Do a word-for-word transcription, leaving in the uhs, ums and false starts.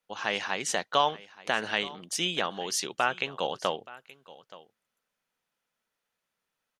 我係喺石崗，但係唔知有冇小巴經嗰度